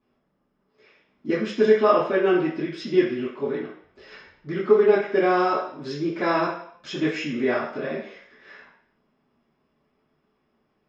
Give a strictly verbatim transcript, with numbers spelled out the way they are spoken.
Jak už jste řekla, alfa-jedna-antitrypsin je bílkovina. Bílkovina, která vzniká především v játrech